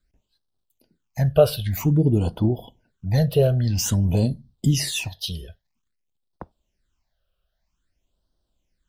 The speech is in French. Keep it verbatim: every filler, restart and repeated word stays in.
Impasse du Faubourg de la Tour, vingt et un mille cent vingt Is-sur-Tille